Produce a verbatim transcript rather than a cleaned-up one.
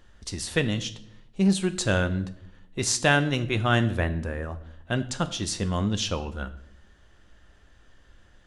It is finished. He has returned, is standing behind Vendale, and touches him on the shoulder.